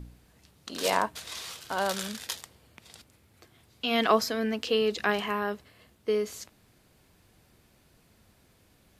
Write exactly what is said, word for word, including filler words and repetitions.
yeah. Um, and also in the cage I have this